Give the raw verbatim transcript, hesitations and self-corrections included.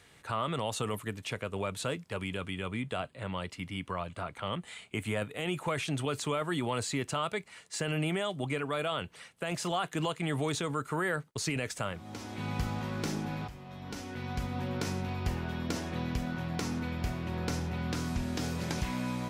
com, and also don't forget to check out the website, w w w dot m i t t broad dot com. If you have any questions whatsoever, you want to see a topic, send an email, we'll get it right on. Thanks a lot. Good luck in your voiceover career. We'll see you next time.